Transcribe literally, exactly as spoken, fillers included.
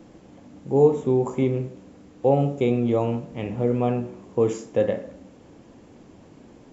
Goh Soo Khim Ong Keng Yong and Herman Hochstadt